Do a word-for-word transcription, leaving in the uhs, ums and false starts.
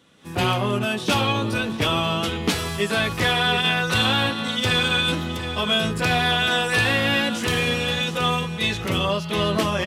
Paul chante gun is a gallant youth of intelligent truth of his cross.